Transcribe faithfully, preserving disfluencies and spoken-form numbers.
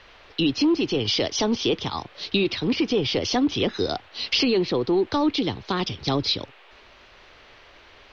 与经济建设相协调，与城市建设相结合，适应首都高质量发展要求。